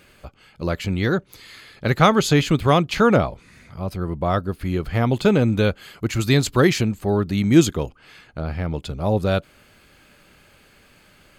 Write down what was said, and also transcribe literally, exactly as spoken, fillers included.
election year, and a conversation with Ron Chernow, author of a biography of Hamilton, and uh, which was the inspiration for the musical uh, Hamilton. All of that